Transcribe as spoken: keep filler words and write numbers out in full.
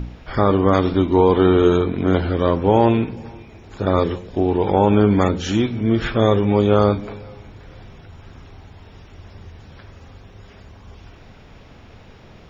پروردگار مهربان در قرآن مجید می‌فرماید